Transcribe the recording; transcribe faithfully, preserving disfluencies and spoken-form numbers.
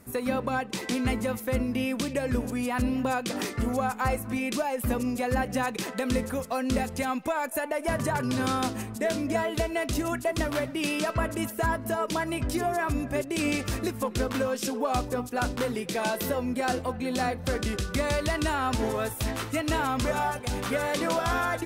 Say you're bad in a your Fendi with a Louis handbag. You are high speed while some gyal a jag. Them little under camp parks so that you jag now. Them gyal then a cute then a ready. Your body start up manicure and pedi. Lift up your blush, you walk the flat belly. Cause some gyal ugly like Freddy. Girl you nah boast, you nah brag. Girl you hard.